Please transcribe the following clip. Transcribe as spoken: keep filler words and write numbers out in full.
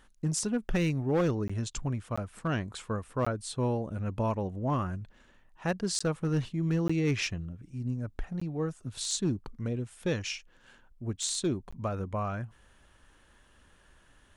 Instead of paying royally his twenty-five francs for a fried sole and a bottle of wine, had to suffer the humiliation of eating a pennyworth of soup made of fish, which soup, by the by,